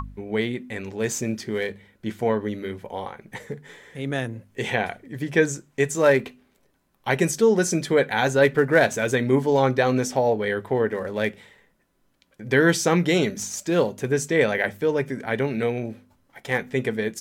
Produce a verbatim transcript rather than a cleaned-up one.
wait and listen to it before we move on. Amen. Yeah, because it's like, I can still listen to it as I progress, as I move along down this hallway or corridor. Like, there are some games still to this day, like, I feel like I don't know, I can't think of it